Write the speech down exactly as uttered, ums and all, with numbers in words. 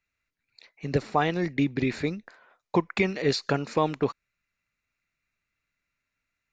In the final debriefing, Kutkin is confirmed to